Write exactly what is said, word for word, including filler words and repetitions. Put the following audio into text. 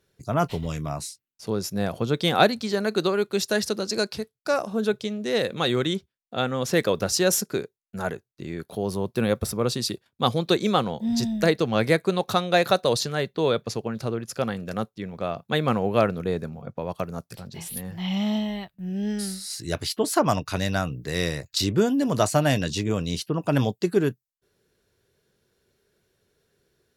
かなと思います。そうですね。補助金ありきじゃなく努力した人たちが結果補助金で、まあ、よりあの成果を出しやすくなるっていう構造っていうのはやっぱ素晴らしいし、まあ本当今の実態と真逆の考え方をしないとやっぱそこにたどり着かないんだなっていうのが、まあ、今のオガールの例でもやっぱ分かるなって感じでですね。ね。うん。やっぱ人様の金なんで、自分でも出さないような事業に人の金持ってくる